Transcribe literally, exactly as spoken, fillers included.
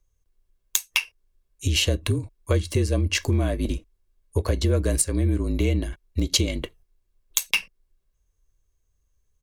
ishatu wagitezamu kikumi abiri okagibaganisamu emirundi ena nikyenda.